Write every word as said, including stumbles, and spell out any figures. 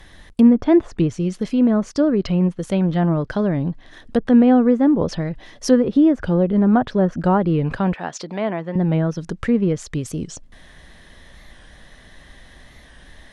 In the tenth species, the female still retains the same general coloring, but the male resembles her, so that he is colored in a much less gaudy and contrasted manner than the males of the previous species.